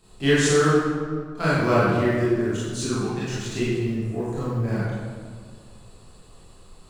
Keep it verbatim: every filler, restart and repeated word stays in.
Dear sir, I am glad to hear that there is considerable interest taken in forthcoming matter.